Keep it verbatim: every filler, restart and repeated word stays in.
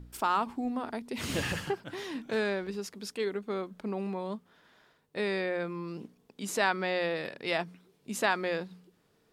far-humor-agtigt, øh, hvis jeg skal beskrive det på, på nogen måde. Øh, især med, ja, især med